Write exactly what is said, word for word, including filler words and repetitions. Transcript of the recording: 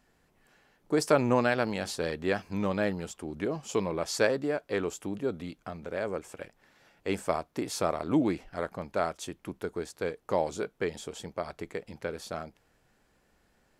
Questa non è la mia sedia, non è il mio studio, sono la sedia e lo studio di Andrea Valfrè. E infatti sarà lui a raccontarci tutte queste cose, penso simpatiche, interessanti.